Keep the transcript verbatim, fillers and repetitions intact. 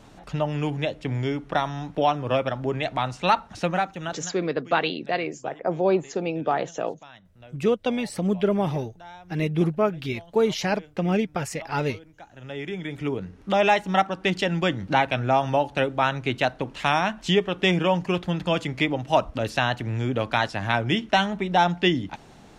To swim with a buddy, that is like avoid swimming by yourself. જો તમે સમુદ્રમાં હો અને દુર્ભાગ્યે કોઈ શાર્ક તમારી પાસે આવે